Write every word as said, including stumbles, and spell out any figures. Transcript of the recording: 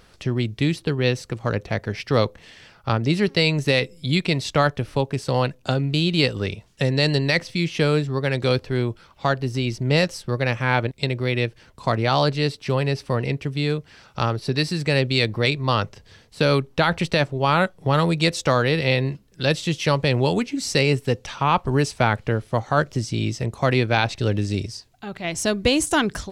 to reduce the risk of heart attack or stroke. Um, these are things that you can start to focus on immediately. And then the next few shows, we're going to go through heart disease myths. We're going to have an integrative cardiologist join us for an interview. Um, so this is going to be a great month. So Doctor Steph, why, why don't we get started and let's just jump in. What would you say is the top risk factor for heart disease and cardiovascular disease? Okay, so based on